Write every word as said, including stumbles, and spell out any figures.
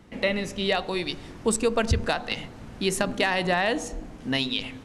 Tennis की या कोई भी, उसके ऊपर चिपकाते हैं, ये सब क्या है, जायज़ नहीं है।